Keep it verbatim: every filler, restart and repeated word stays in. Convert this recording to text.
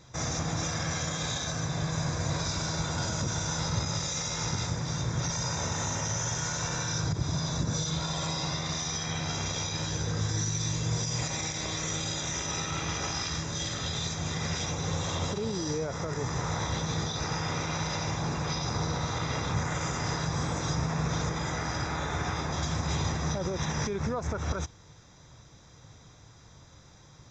Приехали. Этот перекресток